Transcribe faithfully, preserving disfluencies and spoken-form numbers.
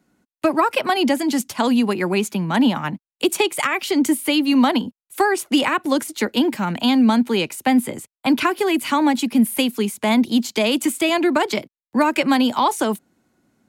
But Rocket Money doesn't just tell you what you're wasting money on. It takes action to save you money. First, the app looks at your income and monthly expenses and calculates how much you can safely spend each day to stay under budget. Rocket Money also